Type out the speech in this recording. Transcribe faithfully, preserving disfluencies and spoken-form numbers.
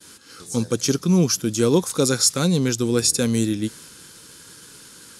Он подчеркнул, что диалог в Казахстане между властями и религией